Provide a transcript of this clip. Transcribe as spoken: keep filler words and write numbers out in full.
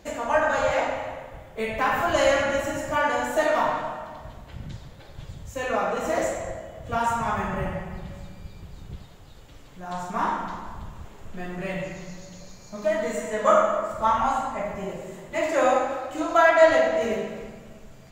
covered by a, a tough layer. This is called a silva. Silva. This is plasma membrane. Plasma membrane. Okay, this is about squamous epithelium. Next, cuboidal epithelium.